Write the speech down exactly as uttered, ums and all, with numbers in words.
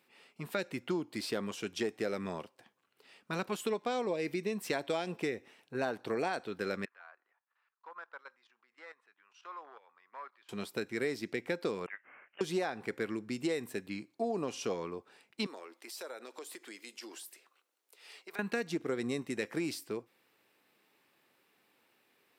Infatti tutti siamo soggetti alla morte. Ma l'Apostolo Paolo ha evidenziato anche l'altro lato della medaglia. Come per la disubbidienza di un solo uomo i molti sono stati resi peccatori, così anche per l'ubbidienza di uno solo i molti saranno costituiti giusti. I vantaggi provenienti da Cristo